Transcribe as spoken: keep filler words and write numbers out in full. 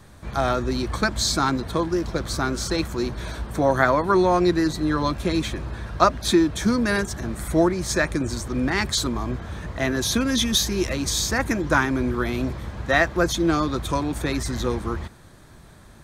uh, the eclipse sun, the totally eclipsed sun, safely for however long it is in your location. Up to two minutes and forty seconds is the maximum, and as soon as you see a second diamond ring, that lets you know the total phase is over.